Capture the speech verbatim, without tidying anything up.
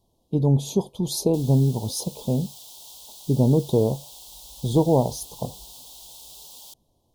et donc surtout celle d'un livre sacré et d'un auteur, Zoroastre.